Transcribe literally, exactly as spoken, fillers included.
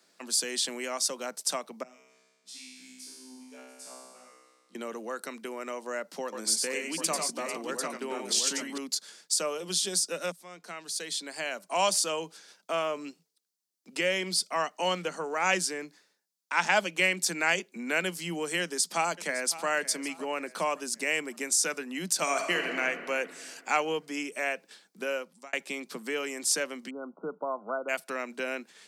conversation. We also got to talk about G two. We got to talk about, you know, the work I'm doing over at Portland, Portland State. State. We, we talked, talked about, about the work I'm doing with Street Roots. So it was just a, a fun conversation to have. Also, um, games are on the horizon. I have a game tonight. None of you will hear this podcast, this podcast prior to me going to call this game against Southern Utah here tonight, but I will be at the Viking Pavilion, seven p.m. tip-off right after I'm done